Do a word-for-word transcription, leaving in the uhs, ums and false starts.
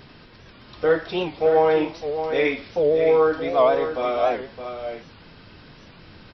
thirteen point eight four divided by